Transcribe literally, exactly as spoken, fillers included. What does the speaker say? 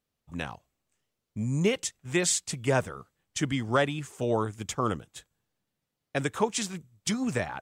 now. Knit this together to be ready for the tournament. And the coaches that do that